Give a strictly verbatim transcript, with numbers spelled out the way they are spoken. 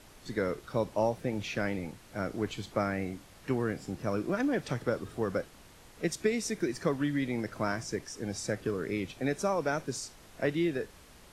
ago called All Things Shining, uh, which was by Dorrance and Kelly. Well, I might have talked about it before, but it's basically, it's called Rereading the Classics in a Secular Age. And it's all about this idea that